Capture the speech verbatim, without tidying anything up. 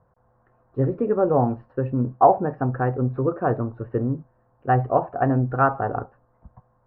Die richtige Balance zwischen Aufmerksamkeit und Zurückhaltung zu finden, gleicht oft einem Drahtseilakt.